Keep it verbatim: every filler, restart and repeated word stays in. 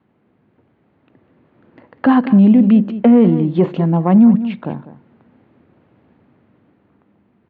Как не любить Элли, если она вонючка?